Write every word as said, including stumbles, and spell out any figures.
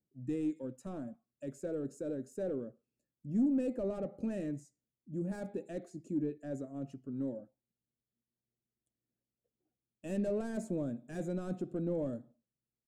day or time, et cetera, et cetera, et cetera. You make a lot of plans. You have to execute it as an entrepreneur. And the last one, as an entrepreneur,